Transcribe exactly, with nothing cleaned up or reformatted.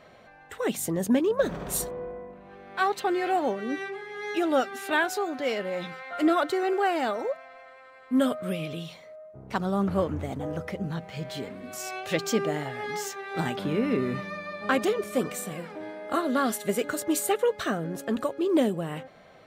Twice in as many months. Out on your own? You look frazzled, dearie. Not doing well? Not really. Come along home then and look at my pigeons. Pretty birds, like you. I don't think so. Our last visit cost me several pounds and got me nowhere.